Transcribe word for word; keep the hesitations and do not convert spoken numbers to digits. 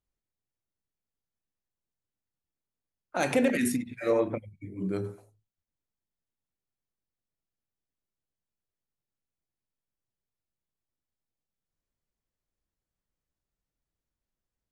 Ah, che ne pensi di Harold Hollywood?